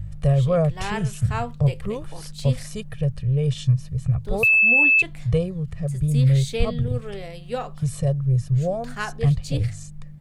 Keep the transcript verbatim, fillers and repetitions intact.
There were accused or proofs of secret relations with Napoleon. They would have been made public, he said with warmth and haste.